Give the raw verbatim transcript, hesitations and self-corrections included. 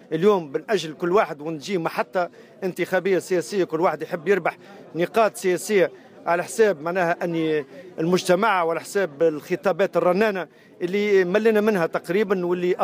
اليوم من أجل كل واحد ونجي محطة انتخابية سياسية، كل واحد يحب يربح نقاط سياسية على حساب معناها أني المجتمع وعلى حساب الخطابات الرنانة اللي ملنا منها تقريبا واللي